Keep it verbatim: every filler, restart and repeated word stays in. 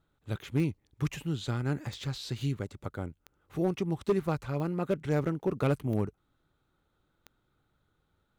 لکشمی، بہٕ چھس نہٕ زانان أسۍ چھا صحیح وتہِ پکان۔ فون چھ مختلف وتھ ہاوان مگر ڈرائیورن کوٚر غلط موڑ۔